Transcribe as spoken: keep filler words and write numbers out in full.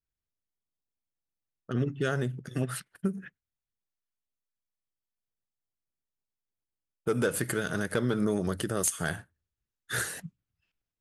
اموت يعني. تصدق فكرة، انا اكمل نوم اكيد هصحى يعني.